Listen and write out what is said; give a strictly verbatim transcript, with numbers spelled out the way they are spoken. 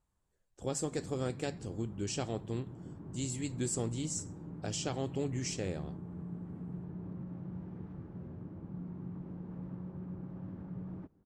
trois cent quatre-vingt-quatre route de Charenton, dix-huit, deux cent dix à Charenton-du-Cher.